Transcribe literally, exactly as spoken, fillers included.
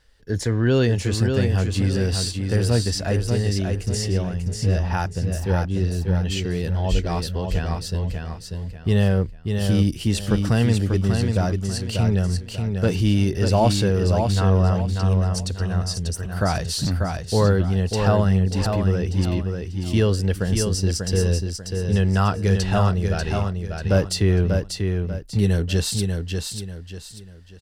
It's a really it's interesting a really thing how Jesus, how Jesus, there's like this identity, like this concealing, concealing that happens that throughout Jesus' ministry and all the gospel accounts. And, and, you know, you know, he he's he, proclaiming he's the good news of God's kingdom, kingdom, but he is also he is like also not allowing demons to pronounce him as the Christ, Christ, or you know, telling these people that he heals in different instances to you know not go tell anybody, but to but to you know just you know just you know just you know just